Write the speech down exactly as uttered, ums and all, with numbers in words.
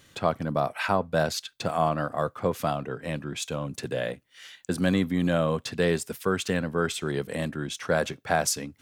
talking about how best to honor our co-founder, Andrew Stone, today. As many of you know, today is the first anniversary of Andrew's tragic passing,